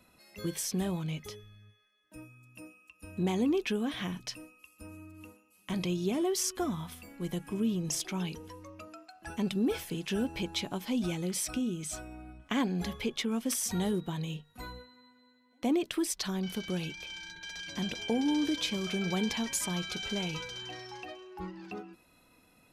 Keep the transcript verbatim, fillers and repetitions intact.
with snow on it. Melanie drew a hat and a yellow scarf with a green stripe. And Miffy drew a picture of her yellow skis and a picture of a snow bunny. Then it was time for break, and all the children went outside to play.